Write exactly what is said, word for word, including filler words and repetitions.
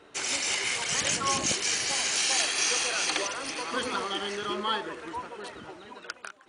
Questa non la venderò mai perché questa, questa